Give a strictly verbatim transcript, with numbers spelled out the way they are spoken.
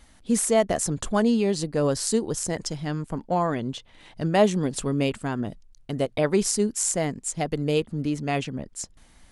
He said that some twenty years ago a suit was sent to him from Orange and measurements were made from it, and that every suit since had been made from these measurements.